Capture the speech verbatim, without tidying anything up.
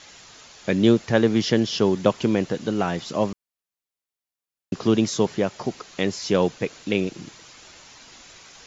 A new television show documented the lives of including Sophia Cooke and Seow Peck Leng.